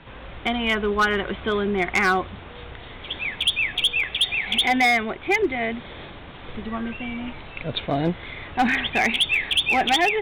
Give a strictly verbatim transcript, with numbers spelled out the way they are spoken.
any of the water that was still in there out. And then what Tim did, did you want me to say anything? That's fine. Oh, sorry. What my husband